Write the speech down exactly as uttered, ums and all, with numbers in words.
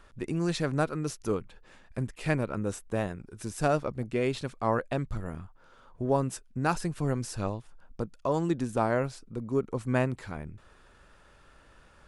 The English have not understood, and cannot understand, the self-abnegation of our emperor, who wants nothing for himself, but only desires the good of mankind.